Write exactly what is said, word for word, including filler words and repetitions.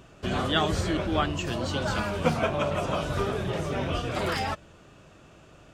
钥匙不安全性相关。